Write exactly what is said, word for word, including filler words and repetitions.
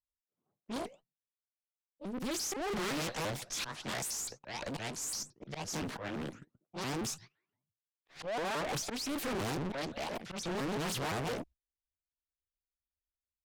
This level of toughness that's, that's important, and for, especially for men, but for someone as well,